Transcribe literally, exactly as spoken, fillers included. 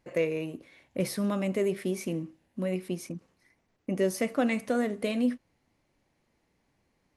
y es sumamente difícil, muy difícil. Entonces, con esto del tenis,